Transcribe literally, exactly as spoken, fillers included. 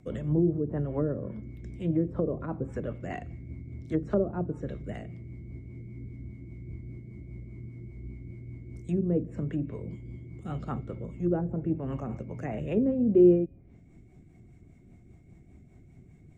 that move within the world, and you're total opposite of that. You're total opposite of that. You make some people uncomfortable. You got some people uncomfortable, okay? Ain't that you did?